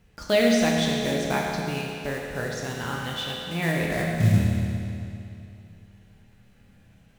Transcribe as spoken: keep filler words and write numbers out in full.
Claire's section goes back to being third person omniscient narrator. Mm-hmm.